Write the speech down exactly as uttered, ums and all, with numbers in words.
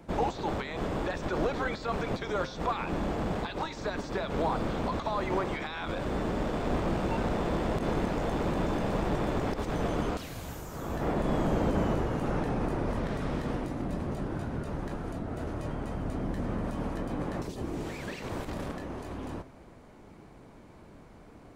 Postal van that's delivering something to their spot. At least that's step one. I'll call you when you have it.